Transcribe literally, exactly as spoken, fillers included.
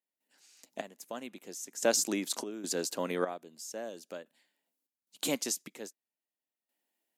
And it's funny because success leaves clues, as Tony Robbins says, but you can't just because